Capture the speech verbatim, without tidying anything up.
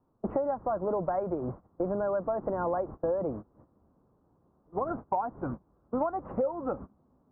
They treat us like little babies, even though we're both in our late thirties. We want to fight them. We want to kill them.